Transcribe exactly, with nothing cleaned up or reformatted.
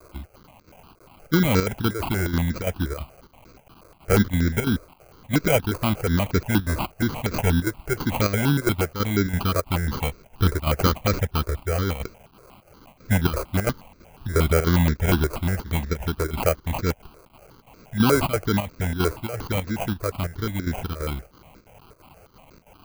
Tânără trebuie să elimite aceea. Pentru iubeli, lucrul acesta însemna că fie deschis să conduște și să alini rezervările din țara părință, pe cât aceasta se pătățea lor. Și de aceea, găzărul unui treizeci și cinci de versetele șapte și opt. Noi facem acte în Ieșua și a zis în fața întregului Israel.